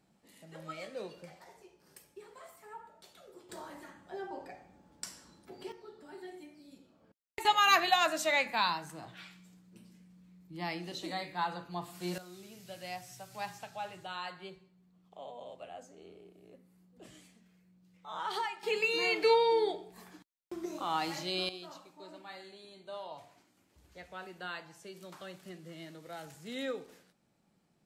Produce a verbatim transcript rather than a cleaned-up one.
Essa mamãe é louca. E a Marcela, por que tão gostosa? Olha a boca. Por que é gostosa assim? Coisa maravilhosa chegar em casa. E ainda chegar em casa com uma feira linda dessa, com essa qualidade. Oh, Brasil. Ai, que lindo! Ai, gente, que coisa mais linda, ó. E a qualidade, vocês não estão entendendo, Brasil.